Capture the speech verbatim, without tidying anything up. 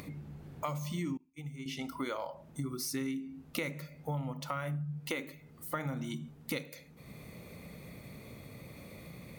A few in Haitian Creole, you will say kek one more time, kek, finally, kek.